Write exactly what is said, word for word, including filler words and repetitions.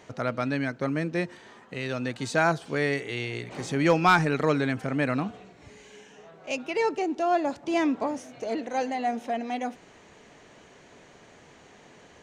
Hasta la pandemia actualmente, eh, donde quizás fue eh, que se vio más el rol del enfermero, ¿no? Eh, creo que en todos los tiempos el rol del enfermero